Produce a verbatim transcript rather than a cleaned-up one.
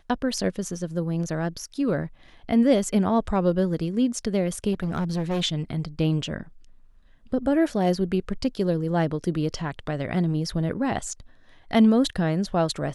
upper surfaces of the wings are obscure, and this, in all probability, leads to their escaping observation and danger. But butterflies would be particularly liable to be attacked by their enemies when at rest, and most kinds, whilst resting,